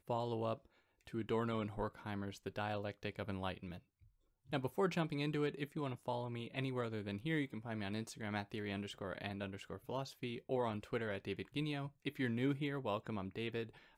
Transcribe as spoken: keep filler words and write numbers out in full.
follow-up to Adorno and Horkheimer's The Dialectic of Enlightenment. Now before jumping into it, if you want to follow me anywhere other than here, you can find me on Instagram at theory underscore and underscore philosophy, or on Twitter at David Guignot. If you're new here, welcome, I'm David.